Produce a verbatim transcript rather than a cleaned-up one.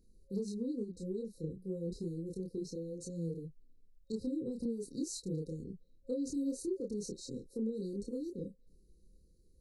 It is really dreadful, groaned he, with increasing anxiety. You can't recognize East Street again. There is not a single decent shop from one end to the other.